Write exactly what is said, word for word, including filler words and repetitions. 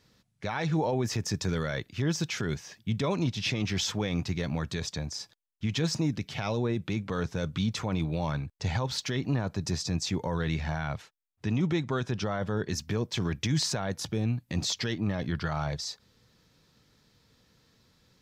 Guy who always hits it to the right. Here's the truth. You don't need to change your swing to get more distance. You just need the Callaway Big Bertha B twenty-one to help straighten out the distance you already have. The new Big Bertha driver is built to reduce side spin and straighten out your drives.